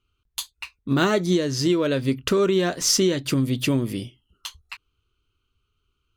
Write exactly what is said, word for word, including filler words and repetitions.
Maji ya ziwa la Victoria si ya chumvi chumvi.